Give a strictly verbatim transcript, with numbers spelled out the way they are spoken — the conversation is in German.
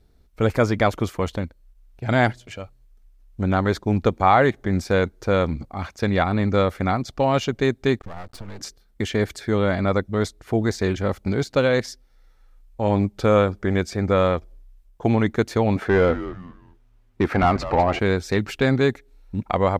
Vielleicht kannst du dich ganz kurz vorstellen. Gerne. Mein Name ist Gunter Pahl, ich bin seit ähm, achtzehn Jahren in der Finanzbranche tätig, war zuletzt Geschäftsführer einer der größten Fondsgesellschaften Österreichs und äh, bin jetzt in der Kommunikation für die Finanzbranche selbstständig, aber habe